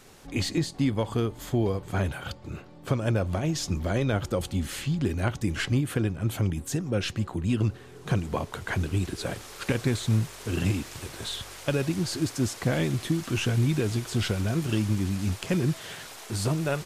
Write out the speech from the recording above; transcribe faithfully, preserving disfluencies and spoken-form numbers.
Es ist die Woche vor Weihnachten. Von einer weißen Weihnacht, auf die viele nach den Schneefällen Anfang Dezember spekulieren, kann überhaupt gar keine Rede sein. Stattdessen regnet es. Allerdings ist es kein typischer niedersächsischer Landregen, wie wir ihn kennen, sondern